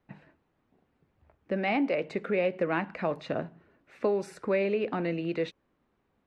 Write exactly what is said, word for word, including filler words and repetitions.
The mandate to create the right culture falls squarely on a leadership